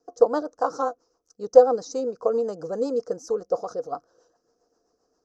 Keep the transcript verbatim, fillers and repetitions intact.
שאומרת ככה, יותר אנשים מכל מיני גוונים ייכנסו לתוך החברה.